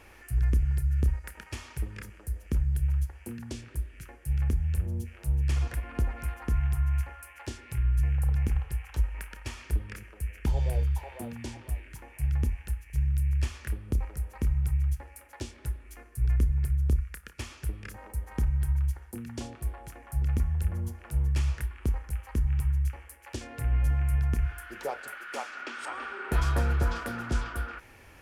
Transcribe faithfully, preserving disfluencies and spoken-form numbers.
Got to, got to.